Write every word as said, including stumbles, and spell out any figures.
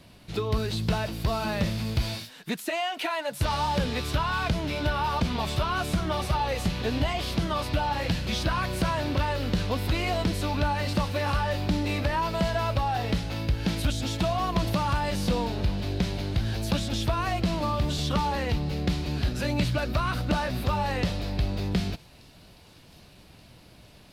Durch bleibt frei. Wir zählen keine Zahlen, wir tragen die Narben auf Straßen aus Eis, in Nächten aus Blei. Die Schlagzeilen brennen und frieren zugleich, doch wir halten die Wärme dabei. Zwischen Sturm und Verheißung, zwischen Schweigen und Schrei, sing ich bleib wach, bleib frei.